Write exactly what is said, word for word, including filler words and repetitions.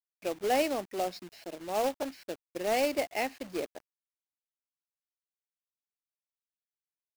probleemoplossend fermogen ferbreide en ferdjiepe.